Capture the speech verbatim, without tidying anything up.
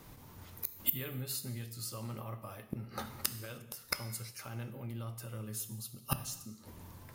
Hier müssen wir zusammenarbeiten, die Welt kann sich keinen Unilateralismus leisten.